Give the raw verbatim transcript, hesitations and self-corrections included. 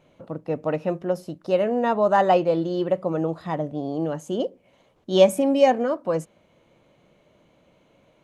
Porque, por ejemplo, si quieren una boda al aire libre, como en un jardín o así, y es invierno, pues